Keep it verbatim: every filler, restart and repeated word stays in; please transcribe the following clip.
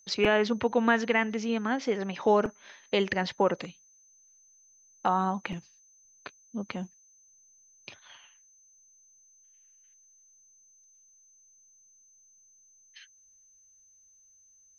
Ciudades un poco más grandes y demás, es mejor el transporte. Ah, ok, ok.